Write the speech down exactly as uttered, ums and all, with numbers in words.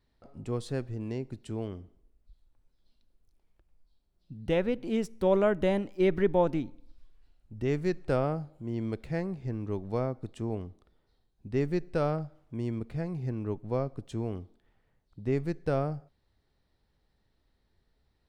Josephhinik jung. David is taller than everybody. David ta mi makheng hinrukwa kuchung. David ta mi makheng hinrukwa kuchung. David ta